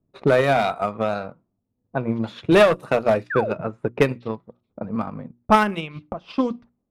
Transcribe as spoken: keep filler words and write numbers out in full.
אשליה, אבל אני משלה אותך רייפר, אז זה כן טוב, אני מאמין. פנים, פשוט